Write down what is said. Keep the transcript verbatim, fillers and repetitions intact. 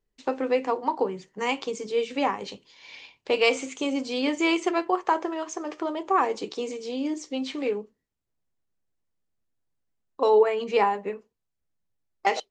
pra aproveitar alguma coisa, né? quinze dias de viagem. Pegar esses quinze dias e aí você vai cortar também o orçamento pela metade. quinze dias, vinte mil. Ou é inviável?